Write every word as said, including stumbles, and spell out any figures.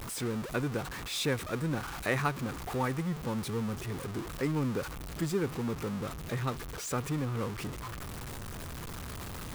Restaurant ꯑꯗꯨꯗ chef ꯑꯗꯨꯅ ꯑꯩꯍꯥꯛꯅ ꯈ꯭ꯋꯥꯏꯗꯒꯤ ꯄꯥꯝꯖꯕ ꯃꯊꯦꯜ ꯑꯗꯨ ꯑꯩꯉꯣꯟꯗ ꯄꯤꯖꯔꯛꯄ ꯃꯇꯝꯗ ꯑꯩꯍꯥꯛ ꯁꯥꯊꯤꯅ ꯍꯔꯥꯎꯈꯤ ꯫